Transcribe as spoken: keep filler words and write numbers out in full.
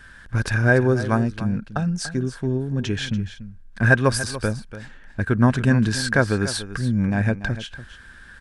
But I was like an unskilful magician. I had lost the spell. I could not again discover the spring I had touched.